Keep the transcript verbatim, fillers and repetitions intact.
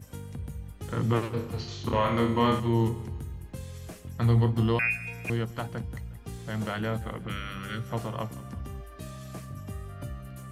بس وعندك برضو عندك برضو اللي هو العربية بتاعتك، فاهم، بقى عليها بقى عليها خطر أكتر.